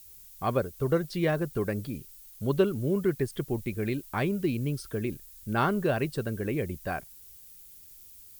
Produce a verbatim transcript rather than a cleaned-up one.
அவர் தொடர்ச்சியாகத் தொடங்கி முதல் மூன்று டெஸ்ட் போட்டிகளில் ஐந்து இன்னிங்ஸ்களில் நான்கு அரைசதங்களை அடித்தார்.